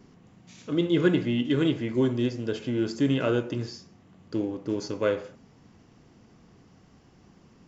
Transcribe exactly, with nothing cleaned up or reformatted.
I mean even if we even if we go in this industry we will still need other things to to survive